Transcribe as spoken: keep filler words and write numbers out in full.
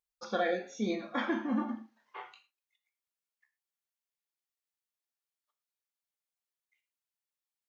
Questo ragazzino.